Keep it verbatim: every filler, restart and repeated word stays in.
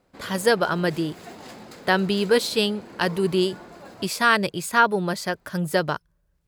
ꯊꯥꯖꯕ ꯑꯃꯗꯤ ꯇꯝꯕꯤꯕꯁꯤꯡ ꯑꯗꯨꯗꯤ ꯏꯁꯥꯅ ꯏꯁꯥꯕꯨ ꯃꯁꯛ ꯈꯪꯖꯕ,